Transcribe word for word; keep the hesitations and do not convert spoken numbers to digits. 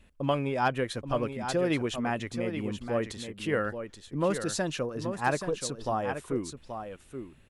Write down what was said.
Among the objects of public utility which magic may be employed to secure, the most essential is an adequate supply of food.